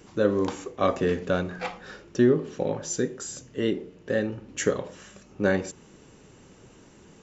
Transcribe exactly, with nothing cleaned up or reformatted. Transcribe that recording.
the roof okay done two four six eight ten twelve nice